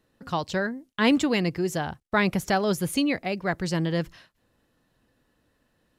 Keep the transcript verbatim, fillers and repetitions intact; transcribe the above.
Culture. I'm Joanna Guza. Brian Costello is the Senior Ag Representative